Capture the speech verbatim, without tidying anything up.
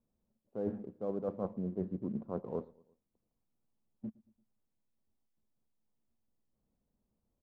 Ich glaube, das macht einen wirklich guten Tag aus.